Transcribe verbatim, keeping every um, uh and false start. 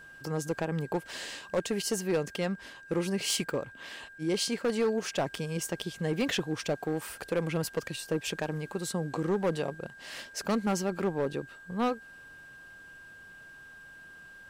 do nas do karmników, oczywiście z wyjątkiem różnych sikor. Jeśli chodzi o łuszczaki, z takich największych łuszczaków, które możemy spotkać tutaj przy karmniku, to są grubodzioby. Skąd nazwa grubodziób? No,